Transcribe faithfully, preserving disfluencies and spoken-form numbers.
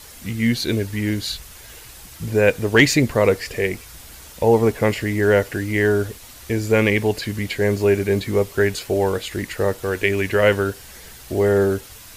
use and abuse that the racing products take all over the country year after year is then able to be translated into upgrades for a street truck or a daily driver, where